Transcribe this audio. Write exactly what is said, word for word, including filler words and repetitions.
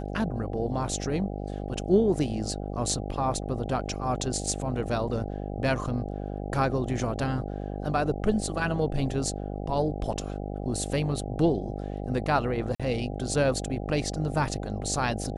admirable mastering, but all these are surpassed by the Dutch artists Van der Velde, Berchem, Karel Dujardin, and by the prince of animal painters, Paul Potter, whose famous bull in the Gallery of The Hague deserves to be placed in the Vatican beside the